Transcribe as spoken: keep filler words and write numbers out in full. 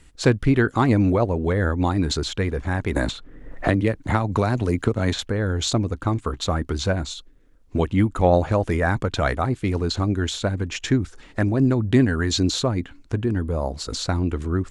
said Peter. "I am well aware mine is a state of happiness, and yet how gladly could I spare some of the comforts I possess. What you call healthy appetite I feel is hunger's savage tooth, and when no dinner is in sight, the dinner bell's a sound of ruth.